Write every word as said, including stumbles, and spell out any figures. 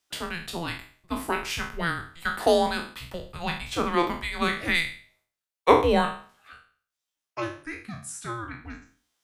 turn into like the friendship where you're calling out people calling each other up and being like, hey, abort. I think it started with